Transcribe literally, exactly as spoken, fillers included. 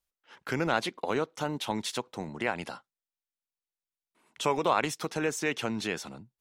그는 아직 어엿한 정치적 동물이 아니다. 적어도 아리스토텔레스의 견지에서는